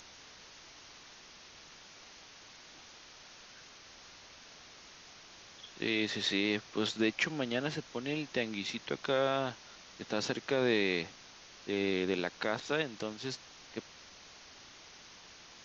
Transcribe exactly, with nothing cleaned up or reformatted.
Sí, sí, sí. Pues de hecho mañana se pone el tianguisito acá, que está cerca de, de, de la casa, entonces